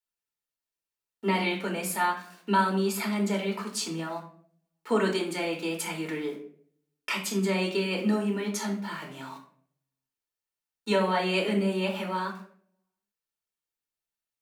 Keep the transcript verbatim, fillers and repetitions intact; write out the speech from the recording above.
나를 보내사 마음이 상한 자를 고치며 포로된 자에게 자유를, 갇힌 자에게 노임을 전파하며 여호와의 은혜의 해와